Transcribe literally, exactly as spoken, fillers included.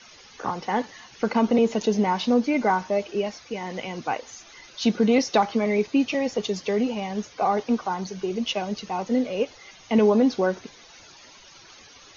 content for companies such as National Geographic, E S P N, and Vice. She produced documentary features such as Dirty Hands, The Art and Crimes of David Cho in two thousand eight, and A Woman's Work